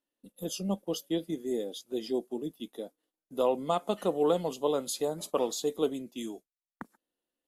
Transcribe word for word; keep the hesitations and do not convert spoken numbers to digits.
És una qüestió d'idees, de geopolítica, del mapa que volem els valencians per al segle vint-i-u.